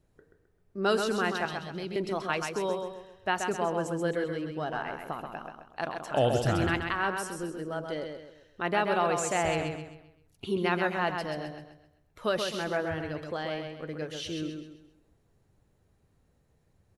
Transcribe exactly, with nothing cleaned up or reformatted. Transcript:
most of my childhood, maybe until high school, basketball was literally what I thought about at all times. All the time. I mean, I absolutely loved it. My dad would always say he never had to push my brother and I to go play or to go shoot